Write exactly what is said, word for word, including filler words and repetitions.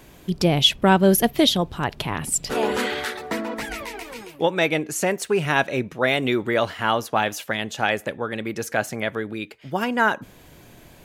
Dish, Bravo's official podcast. Well, Megan, since we have a brand new Real Housewives franchise that we're going to be discussing every week, why not